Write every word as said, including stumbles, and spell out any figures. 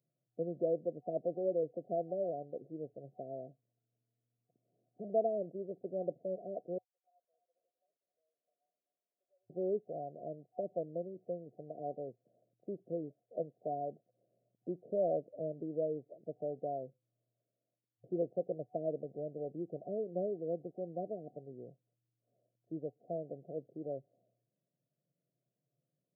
Then he gave the disciples orders to tell no one that he was the Messiah. From then on, Jesus began to point out to his Jerusalem and suffer many things from the elders, chief priests, and scribes, be killed, and be raised the third day. Peter took him aside and began to rebuke him. Oh, no, Lord, this will never happen to you. Jesus turned and told Peter,